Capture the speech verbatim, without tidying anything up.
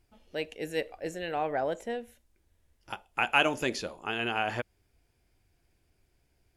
Like, is it, isn't it all relative? I, I don't think so. And I have